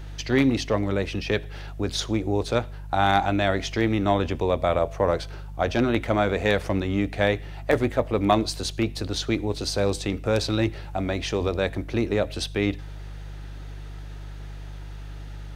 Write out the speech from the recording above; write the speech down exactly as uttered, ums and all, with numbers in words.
extremely strong relationship with Sweetwater, uh, and they're extremely knowledgeable about our products. I generally come over here from the U K every couple of months to speak to the Sweetwater sales team personally and make sure that they're completely up to speed.